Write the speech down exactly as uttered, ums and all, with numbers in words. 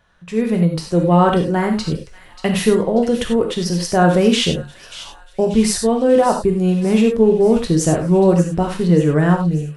driven into the wild Atlantic and feel all the tortures of starvation, or be swallowed up in the immeasurable waters that roared and buffeted around me.